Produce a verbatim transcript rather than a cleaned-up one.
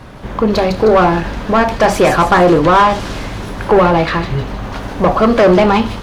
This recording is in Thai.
คุณจอยกลัวว่าจะเสียเขาไปหรือว่ากลัวอะไรคะบอกเพิ่มเติมได้ไหม